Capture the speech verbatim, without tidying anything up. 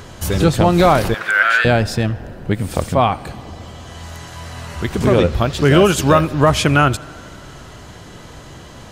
Just one guy. Yeah, I see him. We can fuck him. Fuck. We could probably punch his ass. We could all just run, rush him now and